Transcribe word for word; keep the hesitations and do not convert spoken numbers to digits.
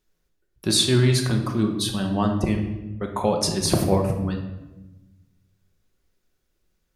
The series concludes when one team records its fourth win.